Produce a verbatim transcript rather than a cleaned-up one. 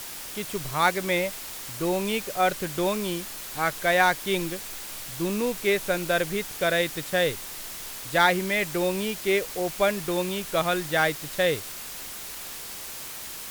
किछु भागमे, डोङीक अर्थ डोङी आ कयाकिंग दुनूके संदर्भित करैत छै, जाहिमे डोङीके ओपन डोङी कहल जाइत छै।